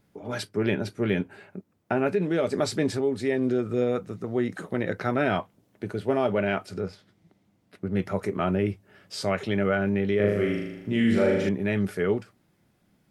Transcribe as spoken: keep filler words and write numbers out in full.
Oh, that's brilliant. That's brilliant. And I didn't realise it must have been towards the end of the, the, the week when it had come out, because when I went out to the with me pocket money, cycling around nearly every newsagent in Enfield,